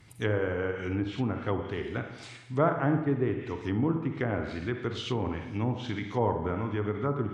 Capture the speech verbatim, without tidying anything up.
eh, nessuna cautela. Va anche detto che in molti casi le persone non si ricordano di aver dato il